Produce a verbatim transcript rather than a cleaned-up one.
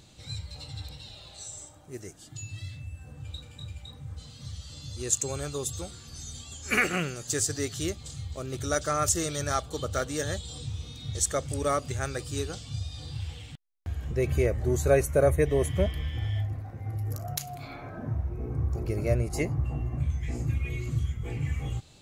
ये देखिए ये स्टोन है दोस्तों, अच्छे से देखिए। और निकला कहाँ से ये मैंने आपको बता दिया है, इसका पूरा आप ध्यान रखिएगा। देखिए अब दूसरा इस तरफ है दोस्तों, गिर गया नीचे।